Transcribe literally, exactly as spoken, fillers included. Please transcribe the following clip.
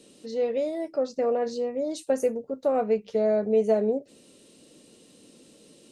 Algérie, quand j'étais en Algérie, je passais beaucoup de temps avec euh, mes amis.